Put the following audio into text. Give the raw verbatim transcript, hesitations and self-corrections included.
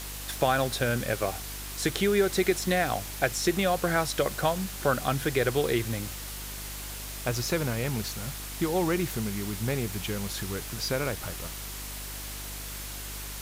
Final term ever. Secure your tickets now at sydney opera house dot com for an unforgettable evening. As a seven a m listener, you're already familiar with many of the journalists who work for the Saturday paper.